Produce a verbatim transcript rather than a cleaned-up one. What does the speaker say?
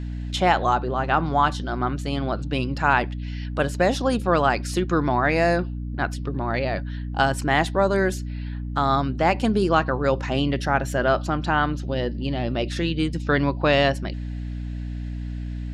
chat lobby. Like, I'm watching them. I'm seeing what's being typed. But especially for, like, Super Mario, not Super Mario, uh, Smash Brothers, um, that can be, like, a real pain to try to set up sometimes with, you know, make sure you do the friend request, make